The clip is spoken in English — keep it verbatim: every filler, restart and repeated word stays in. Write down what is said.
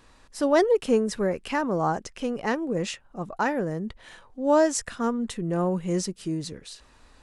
So when the kings were at Camelot, King Anguish of Ireland was come to know his accusers.